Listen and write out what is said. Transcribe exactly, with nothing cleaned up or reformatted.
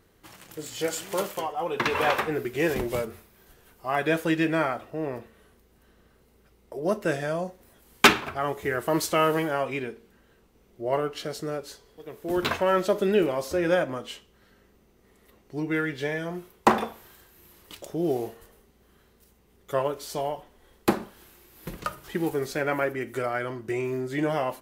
This is just first thought I would have did that in the beginning, but I definitely did not. Hmm. What the hell? I don't care. If I'm starving, I'll eat it. Water chestnuts. Looking forward to trying something new, I'll say that much. Blueberry jam. Cool. Garlic salt. People have been saying that might be a good item. Beans. You know how